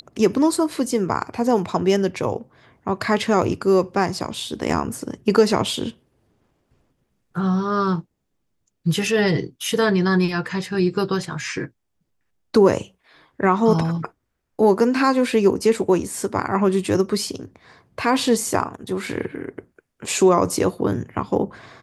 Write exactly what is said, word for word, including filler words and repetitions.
也不能算附近吧，它在我们旁边的州，然后开车要一个半小时的样子，一个小时。啊，你就是去到你那里要开车一个多小时。对，然后他，哦，我跟他就是有接触过一次吧，然后就觉得不行。他是想就是说要结婚，然后